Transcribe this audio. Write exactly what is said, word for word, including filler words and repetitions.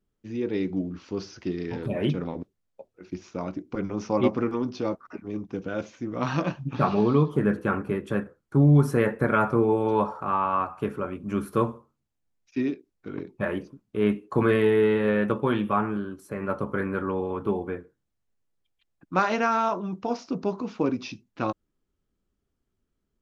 Visir e Gulfos che Ok, c'eravamo un po' prefissati. Poi non so, la e pronuncia probabilmente pessima. diciamo, volevo chiederti anche, cioè, tu sei atterrato a Keflavik, giusto? Sì, eh, Ok, sì. e come dopo il van sei andato a prenderlo dove? Ma era un posto poco fuori città.